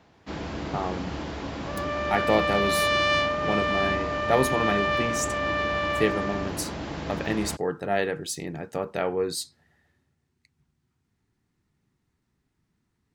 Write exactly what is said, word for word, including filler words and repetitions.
Um, I thought that was one of my that was one of my least favorite moments of any sport that I had ever seen. I thought that was